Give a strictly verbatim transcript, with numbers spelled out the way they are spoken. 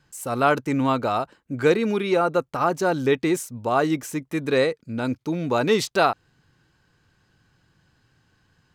Salad ತಿನ್ವಾಗ ಗರಿಮುರಿಯಾದ ತಾಜಾ lettuce ಬಾಯಿಗ್ ಸಿಗ್ತಿದ್ರೆ ನಂಗ್ ತುಂಬಾನೇ ಇಷ್ಟ.